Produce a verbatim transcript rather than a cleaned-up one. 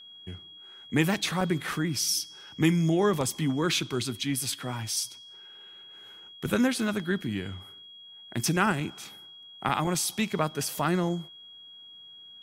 you. May that tribe increase. May more of us be worshipers of Jesus Christ. But then there's another group of you. And tonight, I want to speak about this final